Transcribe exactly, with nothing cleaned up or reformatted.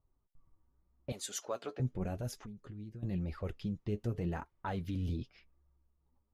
En sus cuatro temporadas fue incluido en el mejor quinteto de la Ivy League.